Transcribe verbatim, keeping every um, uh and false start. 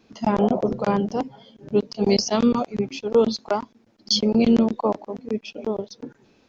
itanu u Rwanda rutumizamo ibicuruzwa kimwe n'ubwoko bw'ibicuruzwa